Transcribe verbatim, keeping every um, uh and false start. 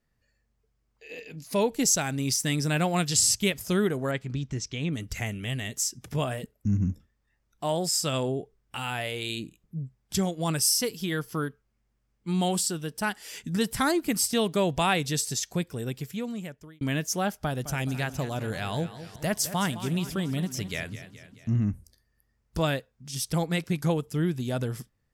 focus on these things, and I don't want to just skip through to where I can beat this game in ten minutes, but mm-hmm. also I don't want to sit here for most of the time. The time can still go by just as quickly. Like, if you only had three minutes left by the time you got to letter L, that's fine. Give me three minutes again. Mm-hmm. But just don't make me go through the other